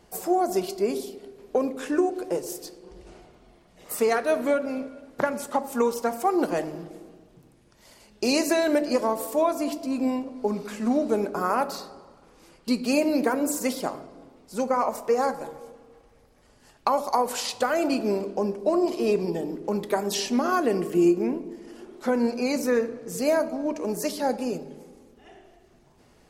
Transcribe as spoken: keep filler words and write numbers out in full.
vorsichtig und klug ist. Pferde würden ganz kopflos davonrennen. Esel mit ihrer vorsichtigen und klugen Art, die gehen ganz sicher, sogar auf Berge. Auch auf steinigen und unebenen und ganz schmalen Wegen können Esel sehr gut und sicher gehen.